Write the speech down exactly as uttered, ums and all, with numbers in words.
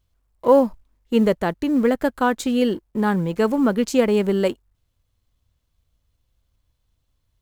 ஓ, இந்த தட்டின் விளக்கக்காட்சியில் நான் மிகவும் மகிழ்ச்சியடையவில்லை.